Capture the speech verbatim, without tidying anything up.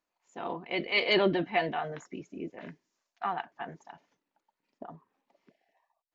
So it, it it'll depend on the species and all that fun stuff. So